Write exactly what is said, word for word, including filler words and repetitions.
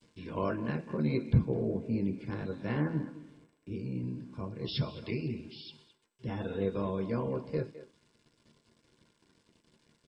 یا نکنید توهین کردن این کار ساده است. در روایات